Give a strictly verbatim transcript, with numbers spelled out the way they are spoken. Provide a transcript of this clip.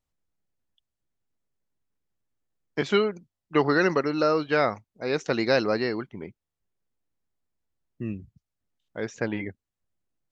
Eso lo juegan en varios lados ya. Hay hasta Liga del Valle de Ultimate. Mm, hay esta liga.